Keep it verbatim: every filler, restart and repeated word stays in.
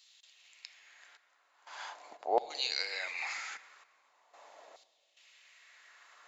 Пони М.